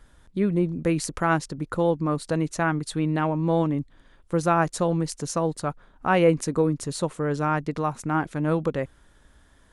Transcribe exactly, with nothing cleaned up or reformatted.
You needn't be surprised to be called most any time between now and morning, for as I told Mister Salter, I ain't a-going to suffer as I did last night for nobody."